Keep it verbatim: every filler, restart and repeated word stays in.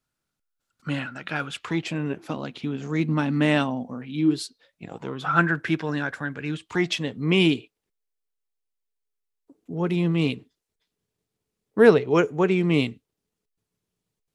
man, that guy was preaching and it felt like he was reading my mail, or he was, you know, there was a hundred people in the auditorium, but he was preaching at me. What do you mean? Really? What, what do you mean?